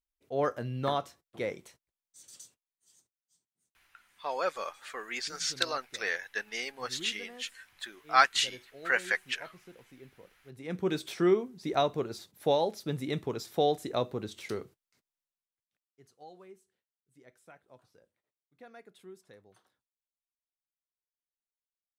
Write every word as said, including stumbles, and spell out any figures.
or a NOT gate. However, for reasons still unclear, the name was changed to Aichi Prefecture. The when the input is true, the output is false. When the input is false, the output is true. It's always the exact opposite. We can make a truth table.